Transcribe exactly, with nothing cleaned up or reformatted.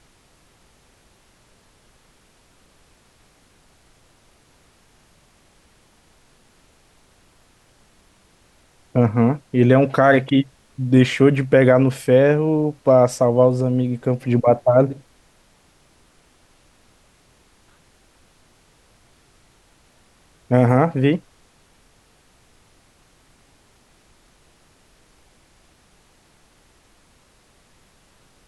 Aham. Ele é um cara que deixou de pegar no ferro pra salvar os amigos em campo de batalha. Aham, vi.